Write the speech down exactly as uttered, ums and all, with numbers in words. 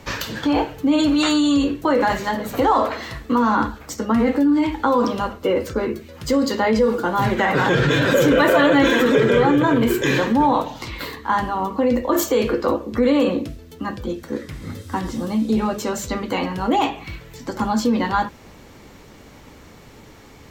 でネイビーっぽい感じなんですけど、まあちょっと真逆のね青になってすごい情緒大丈夫かなみたいな心配されないとちょっと不安なんですけども、あのこれで落ちていくとグレーになっていく感じのね色落ちをするみたいなのでちょっと楽しみだな。